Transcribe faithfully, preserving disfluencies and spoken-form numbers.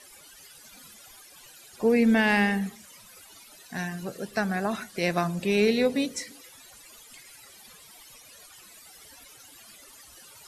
kui me võtame lahti evangeeliumid,